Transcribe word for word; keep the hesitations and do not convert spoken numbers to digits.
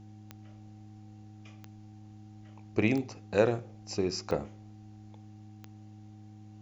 принт эра цска